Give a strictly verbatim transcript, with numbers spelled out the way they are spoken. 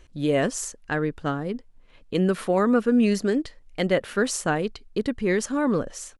"Yes," I replied, "in the form of amusement, and at first sight it appears harmless."